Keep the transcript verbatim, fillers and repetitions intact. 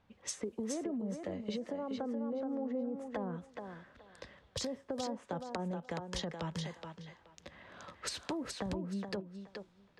si uvědomujete, že se vám tam nemůže nic stát, přesto vás ta panika přepadne. Spousta lidí to